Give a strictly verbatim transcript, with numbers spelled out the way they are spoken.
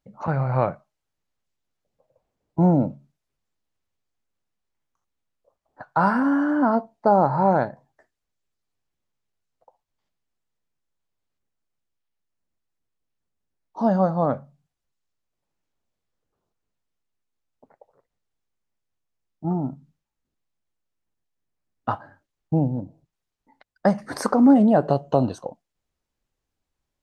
はいはいはい。うん。ああ、あった。はい。はいはいはい。うん。あ、うんうん。え、二日前に当たったんですか？